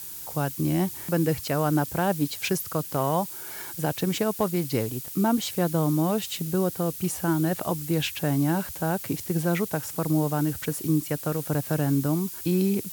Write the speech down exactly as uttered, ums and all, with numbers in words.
Dokładnie. Będę chciała naprawić wszystko to, za czym się opowiedzieli. Mam świadomość, było to opisane w obwieszczeniach, tak, i w tych zarzutach sformułowanych przez inicjatorów referendum i